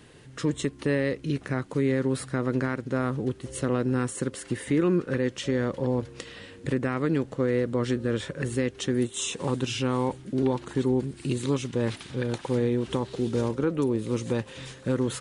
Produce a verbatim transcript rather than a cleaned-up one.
Čućete i kako je ruska avangarda uticala na srpski film. Reč je o predavanju koje je Božidar Zečević održao u okviru izložbe koje je u toku u Beogradu, izložbe ruske